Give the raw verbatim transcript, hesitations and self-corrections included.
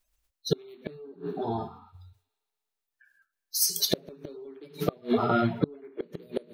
So we need to uh, step up the voltage from uh, two hundred to three hundred.